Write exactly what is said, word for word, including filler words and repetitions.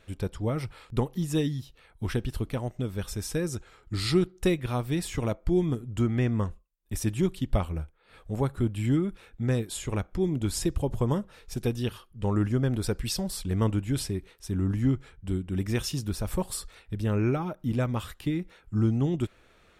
du tatouage. Dans Isaïe, au chapitre quarante-neuf, verset seize, « Je t'ai gravé sur la paume de mes mains ». Et c'est Dieu qui parle. On voit que Dieu met sur la paume de ses propres mains, c'est-à-dire dans le lieu même de sa puissance, les mains de Dieu c'est, c'est le lieu de, de l'exercice de sa force, et bien là il a marqué le nom de,